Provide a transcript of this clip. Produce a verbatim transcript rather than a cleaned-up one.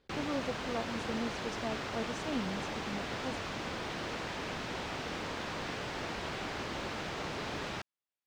The rules of politeness in this respect are the same as speaking of the husband.